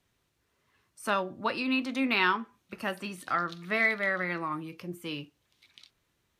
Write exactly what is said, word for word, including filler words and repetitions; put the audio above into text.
So what you need to do now, because these are very, very, very long, you can see,